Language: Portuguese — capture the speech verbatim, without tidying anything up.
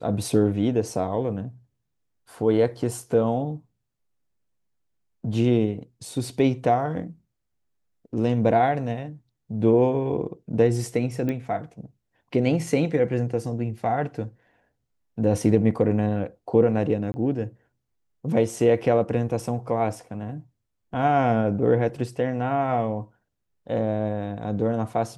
absorvi dessa aula, né, foi a questão de suspeitar, lembrar, né, do, da existência do infarto, né? Porque nem sempre a apresentação do infarto, da síndrome corona- coronariana aguda, vai ser aquela apresentação clássica, né? Ah, dor retroesternal, é, a dor na face